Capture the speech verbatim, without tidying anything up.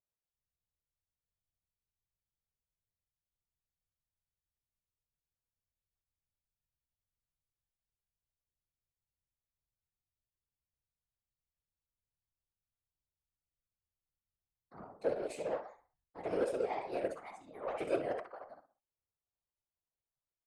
这个是啊，这个游戏里也有挑战性，我直接没有打过。